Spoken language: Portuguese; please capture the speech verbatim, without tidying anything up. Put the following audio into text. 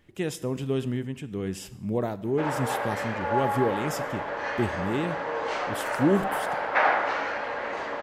Questão de dois mil e vinte e dois. Moradores em situação de rua, a violência que permeia, os furtos